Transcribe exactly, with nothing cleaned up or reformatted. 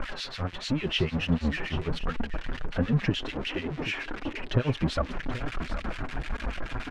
I to see a change in an interesting change. It tells me something.